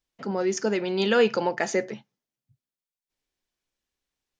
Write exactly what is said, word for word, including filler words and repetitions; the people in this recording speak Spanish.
como disco de vinilo y como casete.